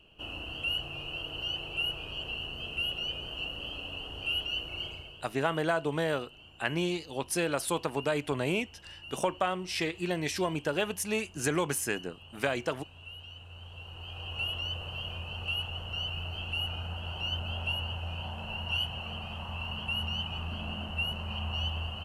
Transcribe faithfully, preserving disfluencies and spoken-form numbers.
אבירם אלעד אומר, אני רוצה לעשות עבודה עיתונאית, בכל פעם שאילן ישוע מתערב אצלי, זה לא בסדר. וההתערבות...